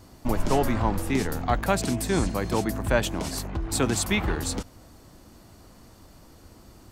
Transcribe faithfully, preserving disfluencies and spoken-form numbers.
with Dolby Home Theater are custom tuned by Dolby professionals, so the speakers